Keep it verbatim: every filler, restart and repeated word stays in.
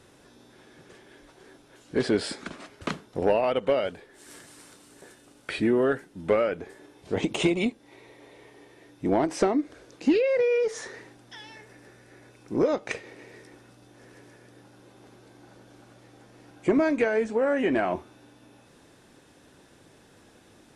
This is a lot of bud. Pure bud. Right, kitty? You want some? Kitties! Look! Come on, guys, where are you now?